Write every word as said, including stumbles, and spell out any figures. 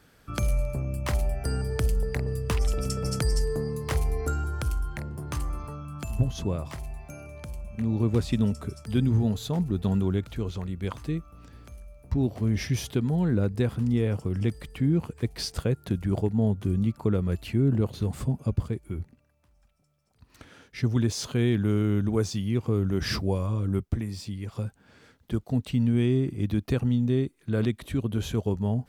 Bonsoir. Nous revoici donc de nouveau ensemble dans nos lectures en liberté pour justement la dernière lecture extraite du roman de Nicolas Mathieu, Leurs enfants après eux. Je vous laisserai le loisir, le choix, le plaisir de continuer et de terminer la lecture de ce roman